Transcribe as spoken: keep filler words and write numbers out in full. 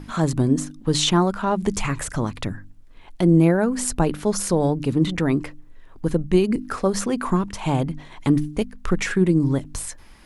husbands was Shalikov the tax collector, a narrow, spiteful soul given to drink, with a big, closely cropped head and thick, protruding lips.